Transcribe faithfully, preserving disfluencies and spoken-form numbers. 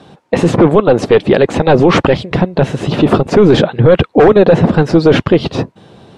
Es ist bewundernswert, wie Alexander so sprechen kann, dass es sich wie Französisch anhört, ohne dass er Französisch spricht.